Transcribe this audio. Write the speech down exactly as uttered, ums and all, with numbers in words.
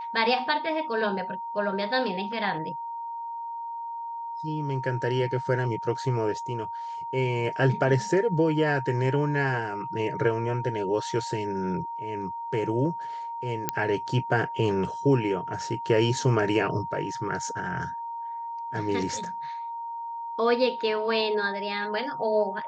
Varias partes de Colombia, porque Colombia también es grande. Sí, me encantaría que fuera mi próximo destino. Eh, al parecer voy a tener una eh, reunión de negocios en, en Perú, en Arequipa, en julio, así que ahí sumaría un país más a, a mi lista. Oye, qué bueno, Adrián. Bueno, o